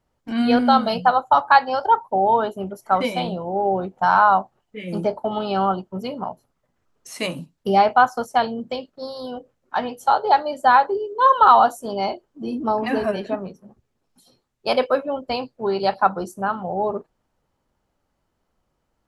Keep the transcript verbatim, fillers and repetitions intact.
E eu também Hum, estava focada em outra coisa, em buscar o sim, Senhor e tal, em ter sim, comunhão ali com os irmãos. sim. E aí passou-se ali um tempinho, a gente só de amizade normal, assim, né? De irmãos da igreja Aham. mesmo. E aí depois de um tempo ele acabou esse namoro.